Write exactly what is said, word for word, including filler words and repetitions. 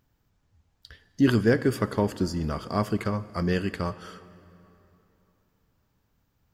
Ihre Werke verkaufte sie nach Afrika, Amerika